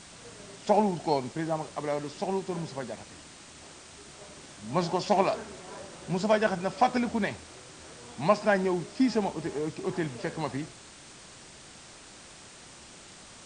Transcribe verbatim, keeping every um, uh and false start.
soxlawut ko woon président Abdoulaye Wade soxlawutoon Moustapha Diakhaté mas ko soxla Moustapha Diakhaté na fàttaliku ne mas naa ñëw fii sama hôtel bi fekk ma fi